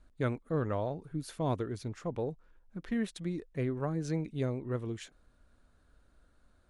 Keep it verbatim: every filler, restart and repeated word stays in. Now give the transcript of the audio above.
Young Ernal, whose father is in trouble, appears to be a rising young revolutionary.